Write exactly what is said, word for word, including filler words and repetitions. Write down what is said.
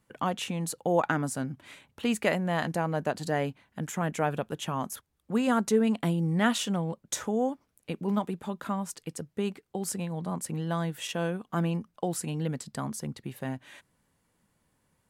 iTunes or Amazon. Please get in there and download that today and try and drive it up the charts. We are doing a national tour. It will not be podcast. It's a big all singing, all dancing live show. I mean, all singing, limited dancing, to be fair.